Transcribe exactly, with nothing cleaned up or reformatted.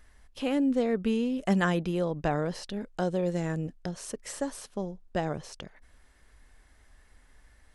Can there be an ideal barrister other than a successful barrister?